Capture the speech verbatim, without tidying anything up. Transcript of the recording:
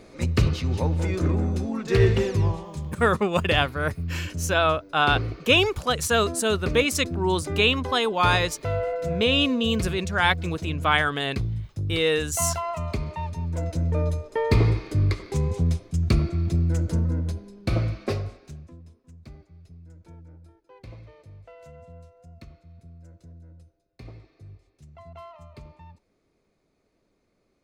or whatever. So uh, gameplay. So so the basic rules, gameplay wise, main means of interacting with the environment is